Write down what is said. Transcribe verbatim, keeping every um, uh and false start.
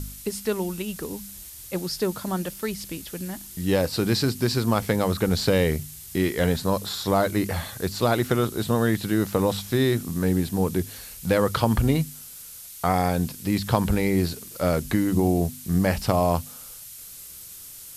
it's still all legal, it will still come under free speech, wouldn't it? Yeah. So this is this is my thing I was going to say, it, and it's not slightly, it's slightly, it's not really to do with philosophy. Maybe it's more to do, they're a company, and these companies, uh, Google, Meta,